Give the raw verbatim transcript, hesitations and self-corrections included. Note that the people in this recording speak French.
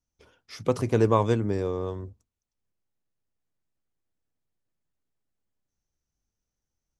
Je suis pas très calé Marvel, mais euh,